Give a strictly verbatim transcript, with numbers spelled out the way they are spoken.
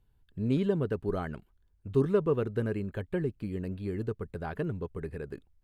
நீலமத புராணம் துர்லபவர்தனரின் கட்டளைக்கு இணங்கி எழுதப்பட்டதாக நம்பப்படுகிறது.